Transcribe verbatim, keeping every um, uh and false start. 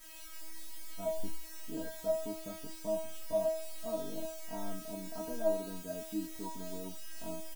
Start to, yeah, start to stuff at spot, spot. Oh yeah, um, and I think that would have been great if he was talking to Will, um,